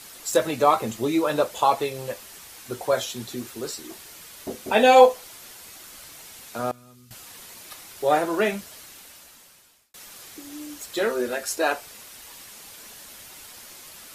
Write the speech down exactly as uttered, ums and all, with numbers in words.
Stephanie Dawkins, will you end up popping the question to Felicity? I know. Um, well, I have a ring. It's generally the next step.